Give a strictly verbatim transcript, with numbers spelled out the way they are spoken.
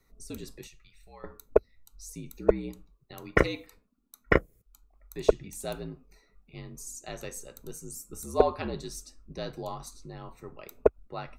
So just bishop e four, c three. Now we take bishop e seven, and as I said, this is this is all kind of just dead lost now for white. Black